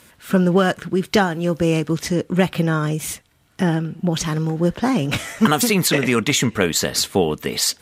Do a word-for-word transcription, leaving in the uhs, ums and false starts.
from the work that we've done, you'll be able to recognise um, what animal we're playing. And I've seen some of the audition process for this.